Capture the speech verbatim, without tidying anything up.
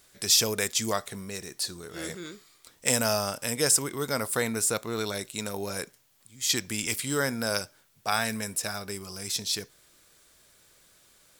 to show that you are committed to it, right? Mm-hmm. And uh, and I guess we're going to frame this up really like, you know what, you should be, if you're in the buying mentality relationship,